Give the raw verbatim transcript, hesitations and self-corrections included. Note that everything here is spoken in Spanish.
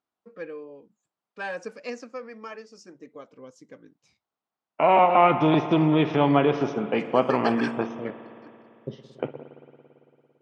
pero claro, ese fue, ese fue mi Mario sesenta y cuatro, básicamente. Ah, oh, tuviste un muy feo Mario sesenta y cuatro, maldita sea.